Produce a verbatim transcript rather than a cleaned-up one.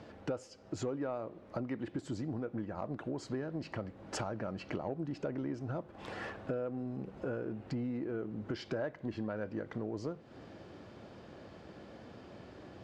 Das soll ja angeblich bis zu siebenhundert Milliarden groß werden. Ich kann die Zahl gar nicht glauben, die ich da gelesen habe. Ähm, äh, die äh, bestärkt mich in meiner Diagnose.